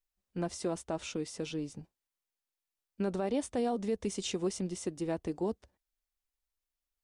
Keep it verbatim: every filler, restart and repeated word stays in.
На всю оставшуюся жизнь. На дворе стоял две тысячи восемьдесят девятый год,